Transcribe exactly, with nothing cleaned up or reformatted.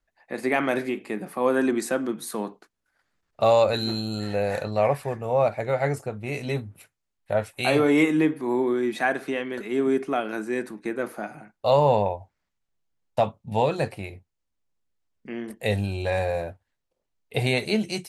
ارتجاع مرجي كده، فهو ده اللي بيسبب الصوت. اه ال- اللي اعرفه ان هو حاجه حاجه كان بيقلب، مش عارف ايوه، ايه. يقلب ومش عارف يعمل ايه ويطلع غازات وكده ف اه طب بقول لك ايه، مم. ال هي ايه ال